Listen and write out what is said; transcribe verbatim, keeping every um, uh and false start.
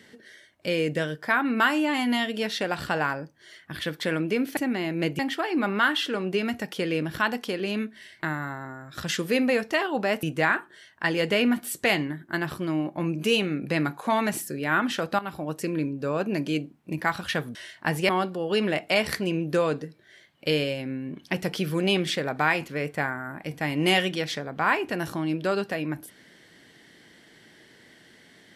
דרכם מהי האנרגיה של החלל. עכשיו כשלומדים פנג שווי ממש לומדים את הכלים. אחד הכלים החשובים ביותר הוא בעצם דידה על ידי מצפן. אנחנו עומדים במקום מסוים שאותו אנחנו רוצים למדוד, נגיד ניקח עכשיו, אז יהיה מאוד ברורים לאיך נמדוד את הכיוונים של הבית ואת ה, את האנרגיה של הבית. אנחנו נמדוד אותה עם מצפן.